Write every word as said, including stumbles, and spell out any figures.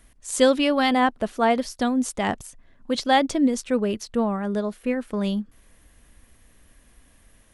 Sylvia went up the flight of stone steps, which led to Mister Waite's door a little fearfully.